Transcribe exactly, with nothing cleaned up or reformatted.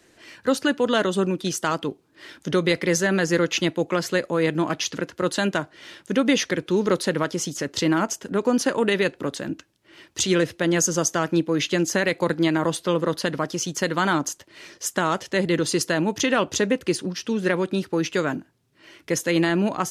Rostly podle rozhodnutí státu. V době krize meziročně poklesly o jedno a čtvrt procenta. V době škrtů v roce dva tisíce třináct dokonce o devět procent. Příliv peněz za státní pojištěnce rekordně narostl v roce dva tisíce dvanáct. Stát tehdy do systému přidal přebytky z účtů zdravotních pojišťoven. Ke stejnému a